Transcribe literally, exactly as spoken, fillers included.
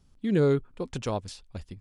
You know, Doctor Jarvis, I think.